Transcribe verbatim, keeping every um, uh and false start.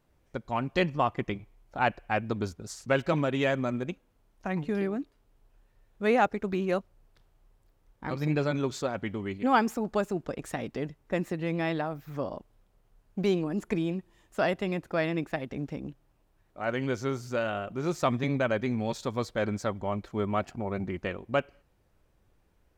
the content marketing at, at the business. Welcome, Maria and Nandini. Thank you, everyone. Very happy to be here. Everything doesn't look so happy to be here. No, I'm super, super excited, considering I love uh, being on screen. So I think it's quite an exciting thing. I think this is uh, this is something that I think most of us parents have gone through much more in detail. But